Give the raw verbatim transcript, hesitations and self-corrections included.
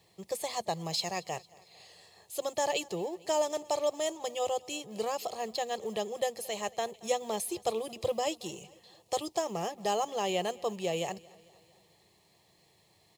kesehatan masyarakat. Sementara itu, kalangan parlemen menyoroti draft rancangan undang-undang kesehatan yang masih perlu diperbaiki, terutama dalam layanan pembiayaan